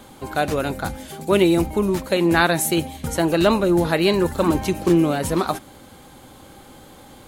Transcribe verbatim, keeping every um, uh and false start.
ka doranka wani yankulu kai naran sai sanga lambai har yanno kamanti kunno ya zama